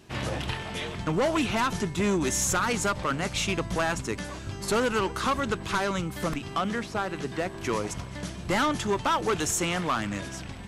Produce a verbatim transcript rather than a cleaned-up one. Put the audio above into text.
And what we have to do is size up our next sheet of plastic so that it'll cover the piling from the underside of the deck joist down to about where the sand line is.